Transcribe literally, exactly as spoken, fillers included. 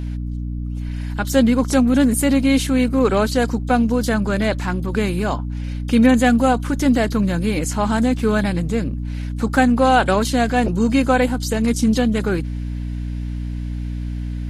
앞서 미국 정부는 세르게이 쇼이구 러시아 국방부 장관의 방북에 이어 김 위원장과 푸틴 대통령이 서한을 교환하는 등 북한과 러시아 간 무기 거래 협상이 진전되고 있다.